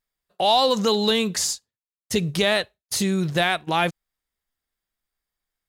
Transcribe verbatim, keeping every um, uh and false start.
all of the links to get to that live